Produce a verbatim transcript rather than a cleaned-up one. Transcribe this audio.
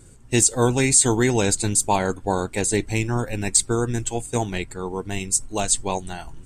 His early Surrealist-inspired work as a painter and experimental filmmaker remains less well known.